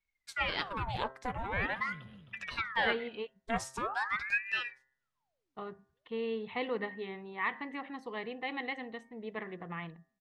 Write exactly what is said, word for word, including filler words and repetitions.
اخدني اكتر هو زي ايه؟ اوكي، حلو ده. يعني عارفه انت واحنا صغيرين دايما لازم جاستن بيبر اللي يبقى معانا.